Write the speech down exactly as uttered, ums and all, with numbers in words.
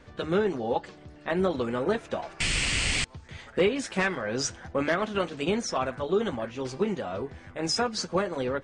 the moonwalk and the lunar liftoff. These cameras were mounted onto the inside of the lunar module's window and subsequently recorded